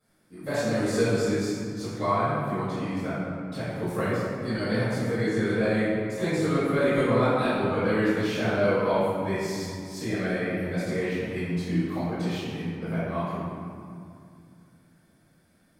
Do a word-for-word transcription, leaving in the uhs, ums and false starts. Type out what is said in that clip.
veterinary services supplier, if you want to use that technical phrase. You know, they had some figures the other day. Things still look fairly good on that level, but there is the shadow of this C M A investigation into competition in the vet market.